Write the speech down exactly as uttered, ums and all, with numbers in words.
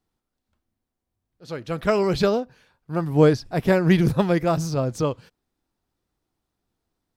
Sorry, Giancarlo Rochella. Remember, boys, I can't read without my glasses on, so